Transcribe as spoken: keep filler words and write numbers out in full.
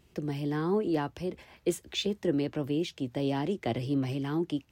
तो महिलाओं या फिर इस क्षेत्र में प्रवेश की तैयारी कर रही महिलाओं की